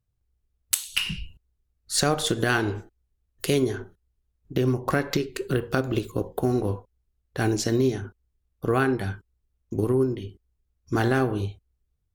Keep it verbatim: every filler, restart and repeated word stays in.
South Sudan, Kenya, Democratic Republic of Congo, Tanzania, Rwanda, Burundi, Malawi.